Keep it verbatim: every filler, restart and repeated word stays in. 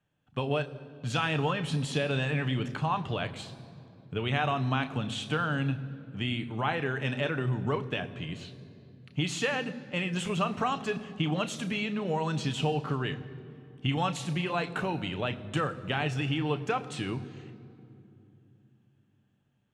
But what Zion Williamson said in that interview with Complex that we had on Macklin Stern, the writer and editor who wrote that piece, he said, and this was unprompted, he wants to be in New Orleans his whole career. He wants to be like Kobe, like Dirk, guys that he looked up to.